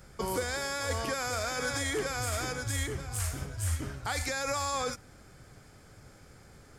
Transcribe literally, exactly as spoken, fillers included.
فکر کردی اگر